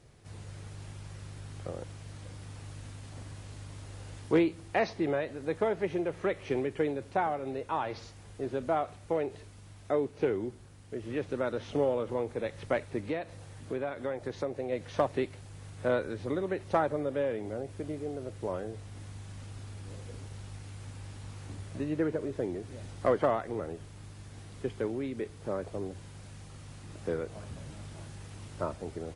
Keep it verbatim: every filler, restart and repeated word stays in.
Fine. We estimate that the coefficient of friction between the tower and the ice is about zero point zero two, which is just about as small as one could expect to get without going to something exotic. Uh, it's a little bit tight on the bearing, Manny. Could you give me the pliers? Did you do it up with your fingers? Yeah. Oh, it's all right, I can manage. Just a wee bit tight on the pivot. Ah, thank you, man.